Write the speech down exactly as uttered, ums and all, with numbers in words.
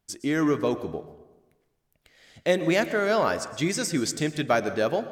It's irrevocable. And we have to realize, Jesus, who was tempted by the devil,